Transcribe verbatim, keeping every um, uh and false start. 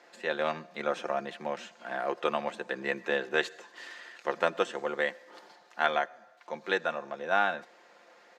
Castilla y León y los organismos eh, autónomos dependientes de este. Por tanto, se vuelve a la completa normalidad.